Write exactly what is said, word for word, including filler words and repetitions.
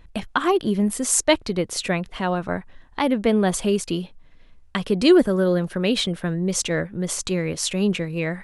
If I'd even suspected its strength, however, I'd have been less hasty. I could do with a little information from Mister Mysterious Stranger here.